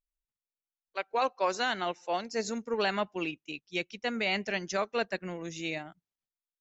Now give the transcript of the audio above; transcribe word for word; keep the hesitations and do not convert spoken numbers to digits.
La qual cosa, en el fons, és un problema polític, i aquí també entra en joc la tecnologia.